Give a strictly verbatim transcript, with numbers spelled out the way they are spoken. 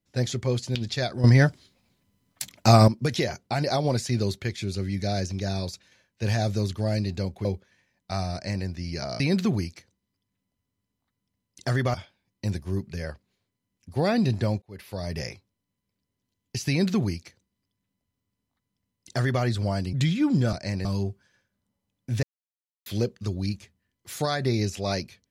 Thanks for posting in the chat room here. Um, but yeah, I, I want to see those pictures of you guys and gals that have those grind and don't quit. Uh, and in the, uh, the end of the week, everybody in the group there, Grind and Don't Quit Friday. It's the end of the week. Everybody's winding. Do you know and know that flip the week? Friday is like